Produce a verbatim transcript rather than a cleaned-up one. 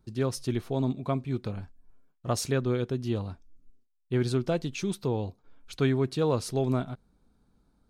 сидел с телефоном у компьютера, расследуя это дело, и в результате чувствовал, что его тело словно